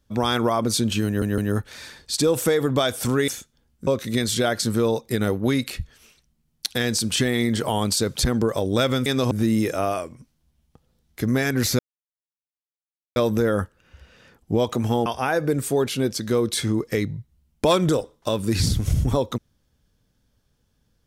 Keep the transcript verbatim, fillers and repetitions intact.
Brian Robinson Junior Still favored by three. Look against Jacksonville in a week and some change on September eleventh. In the, the uh, Commanders held their welcome home. Now, I've been fortunate to go to a bundle of these welcome